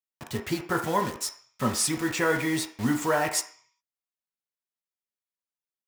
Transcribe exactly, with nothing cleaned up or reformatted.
to peak performance, from superchargers, roof racks,